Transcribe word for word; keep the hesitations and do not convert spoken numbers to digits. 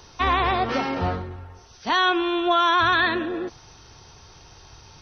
Someone